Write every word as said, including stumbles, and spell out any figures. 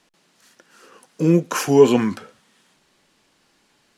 Ungfurmp